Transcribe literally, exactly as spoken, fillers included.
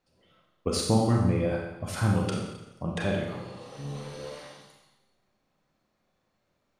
was former mayor of Hamilton, Ontario.